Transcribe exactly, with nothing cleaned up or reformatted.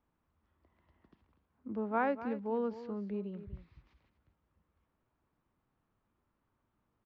бывают ли волосы убери